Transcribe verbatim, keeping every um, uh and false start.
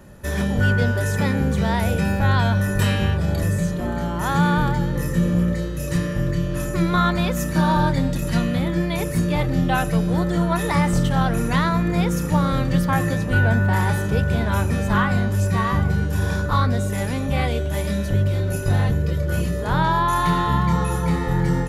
We've been best friends right from the start. Mommy's calling to come in, it's getting dark, but we'll do one last trot around this wondrous park, cause we run fast, taking our who's high in the sky. On the Serengeti plains we can practically fly.